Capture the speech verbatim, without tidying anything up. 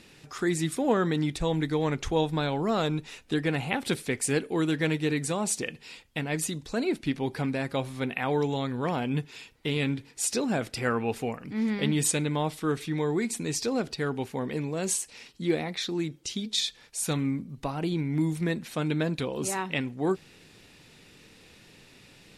crazy form and you tell them to go on a twelve mile run, they're going to have to fix it or they're going to get exhausted. And I've seen plenty of people come back off of an hour long run and still have terrible form. Mm-hmm. And you send them off for a few more weeks and they still have terrible form unless you actually teach some body movement fundamentals yeah. and work.